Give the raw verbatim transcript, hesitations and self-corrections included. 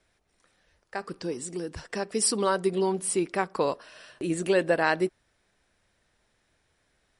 Kako to izgleda? Kakvi su mladi glumci? Kako izgleda raditi?